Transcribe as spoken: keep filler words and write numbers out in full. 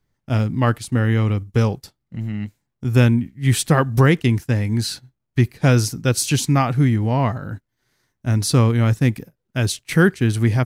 uh, Marcus Mariota built, mm-hmm. then you start breaking things because that's just not who you are. And so, you know, I think as churches, we have